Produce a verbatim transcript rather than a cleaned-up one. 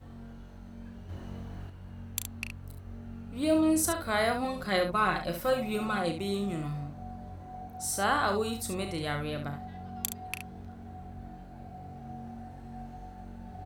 Wiem nsakaya ho nkae ba efa wiem a ebe yinwuno ho. Saa awo yi tumi de yare ba.